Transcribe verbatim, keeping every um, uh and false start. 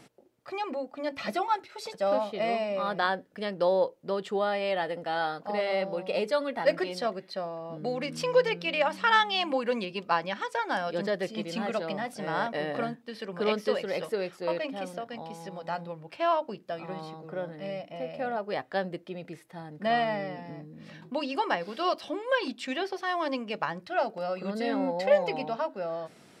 그냥 뭐 그냥 다정한 표시죠. 표시로. 예. 아, 나 그냥 너 너 좋아해라든가 그래 어. 뭐 이렇게 애정을 담긴. 네, 그렇죠, 그렇죠. 음. 뭐 우리 친구들끼리 아, 사랑해 뭐 이런 얘기 많이 하잖아요. 여자들끼리 징그럽긴 하죠. 하지만 예, 예. 뭐 그런 뜻으로 뭐 그런 엑소, 뜻으로 엑소 엑소 어겐키스 어겐키스 뭐 난 널 뭐 케어하고 있다 이런 어, 식으로. 그러네. 예, 케어하고 약간 느낌이 비슷한. 그런, 네. 음. 뭐 이거 말고도 정말 이 줄여서 사용하는 게 많더라고요. 요즘 그러네요. 트렌드기도 하고요.